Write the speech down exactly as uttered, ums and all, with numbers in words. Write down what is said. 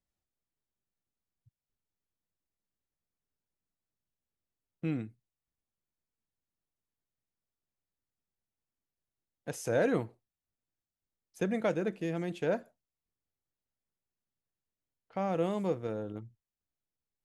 Hum, é sério? Sem brincadeira que realmente é? Caramba, velho.